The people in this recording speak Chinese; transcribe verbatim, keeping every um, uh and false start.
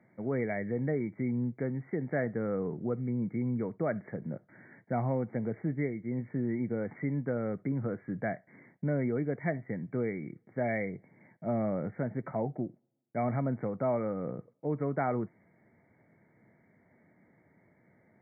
未来人类已经跟现在的文明已经有断层了，然后整个世界已经是一个新的冰河时代。那有一个探险队在呃算是考古，然后他们走到了欧洲大陆。